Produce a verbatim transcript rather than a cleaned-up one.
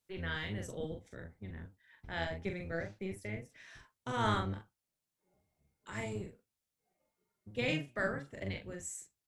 fifty-nine is old for, you know, uh, giving birth these days. Um, I gave birth, and it was